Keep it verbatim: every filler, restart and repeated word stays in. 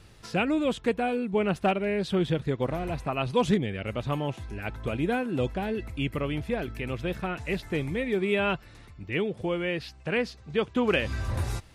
Saludos, ¿qué tal? Buenas tardes, soy Sergio Corral. Hasta las dos y media repasamos la actualidad local y provincial que nos deja este mediodía de un jueves tres de octubre.